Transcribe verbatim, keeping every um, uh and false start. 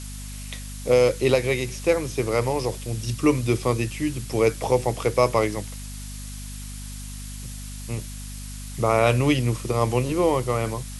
Euh, et l'agrégé externe, c'est vraiment genre ton diplôme de fin d'études pour être prof en prépa, par exemple. Mm. Bah, nous, il nous faudrait un bon niveau hein, quand même. Hein.